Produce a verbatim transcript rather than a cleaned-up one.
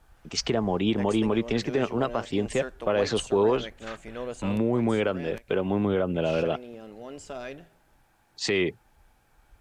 que es que era morir, morir, morir. Tienes que tener una paciencia para esos juegos muy, muy grande, pero muy, muy grande, la verdad. Sí.